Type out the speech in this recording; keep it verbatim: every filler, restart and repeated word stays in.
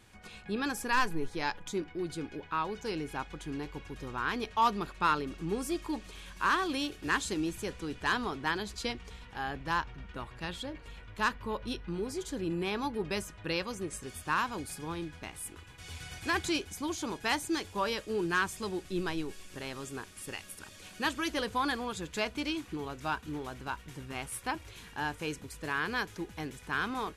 Ima nas raznih, ja čim uđem u auto ili započnem neko putovanje, odmah palim muziku, ali naša emisija Tu i tamo danas će a, da dokaže kako i muzičari ne mogu bez prevoznih sredstava u svojim pesmama. Znači, slušamo pesme koje u naslovu imaju prevozna sredstva. Naš broj telefona je nula šest četiri nula dva nula dva dvesta, Facebook strana Tu and Tamo,